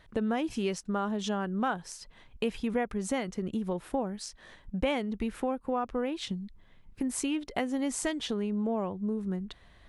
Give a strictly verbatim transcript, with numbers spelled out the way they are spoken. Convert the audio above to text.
The mightiest Mahajan must, if he represent an evil force, bend before cooperation, conceived as an essentially moral movement.